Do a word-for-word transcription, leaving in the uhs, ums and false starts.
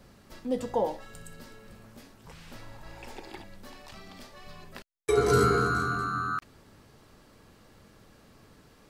근데 두꺼워.